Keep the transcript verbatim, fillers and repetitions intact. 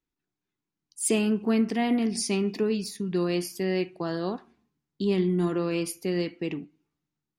Se encuentra en el centro y sudoeste de Ecuador y el noroeste de Perú.